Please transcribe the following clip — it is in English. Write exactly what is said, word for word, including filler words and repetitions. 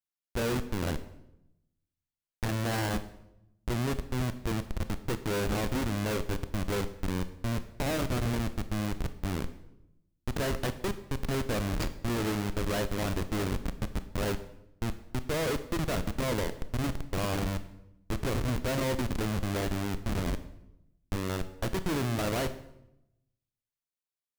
very familiar. And uh, in this instance in particular, and I'll even note this from verse three, all of our interviews with you. Because I, I think the take on this is really the right one to deal with. Right? It's all, it's been done. It's all over. He's gone. It's all, he's done all these things already, you know. Uh, I think even in my life,